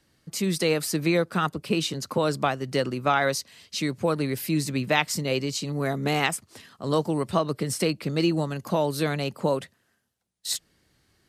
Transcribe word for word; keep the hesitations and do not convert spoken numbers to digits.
Tuesday of severe complications caused by the deadly virus. She reportedly refused to be vaccinated. She didn't wear a mask. A local Republican state committee woman called Zernick, quote,